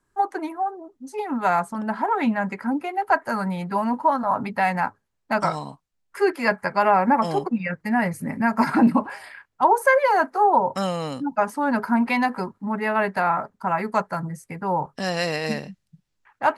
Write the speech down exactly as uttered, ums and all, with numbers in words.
もっと日本人はそんなハロウィンなんて関係なかったのに、どうのこうのみたいな、なんかあ空気だったから、なんかあ、特にやってないですね。なんかあの、オーストラリアだと、うん、うん。なんかそういうの関係なく盛り上がれたからよかったんですけど、ええ、ええ、あ